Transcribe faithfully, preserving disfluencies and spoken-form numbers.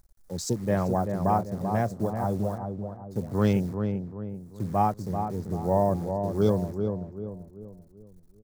or sitting down watching boxing, and that's what I want to bring to boxing is the rawness, the realness, realness, realness.